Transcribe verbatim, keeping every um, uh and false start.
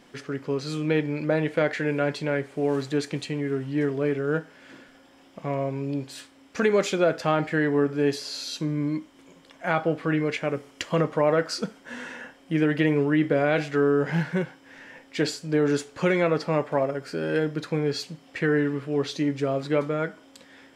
It's pretty close. This was made and manufactured in nineteen ninety-four. It was discontinued a year later. Um, it's pretty much at that time period where this Apple pretty much had a ton of products, either getting rebadged or just they were just putting out a ton of products uh, between this period before Steve Jobs got back.